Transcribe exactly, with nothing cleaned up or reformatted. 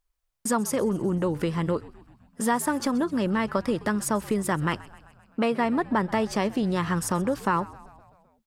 Dòng xe ùn ùn đổ về Hà Nội. Giá xăng trong nước ngày mai có thể tăng sau phiên giảm mạnh. Bé gái mất bàn tay trái vì nhà hàng xóm đốt pháo.